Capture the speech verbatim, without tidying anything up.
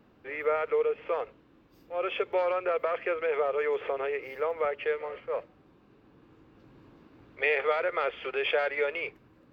ریور، لرستان. بارش باران در برخی از محورهای استانهای ایلام و کرمانشاه. محور مسعود شریانی.